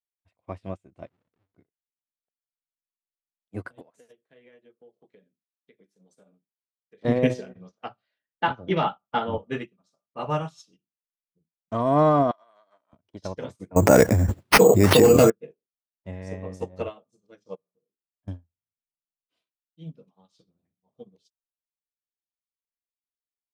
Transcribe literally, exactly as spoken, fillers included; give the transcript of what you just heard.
壊しますね、タイヤ、よく。よく壊す。海外旅行保険、結構いつもお世話になってるイメージあります。あ、あ、今、あの、出てきました。ババラッシー。ああ、聞いたことある。聞いたことある。YouTube 食べて。えー、そこからずっと最初だった。うん。インドの話とかね、今度して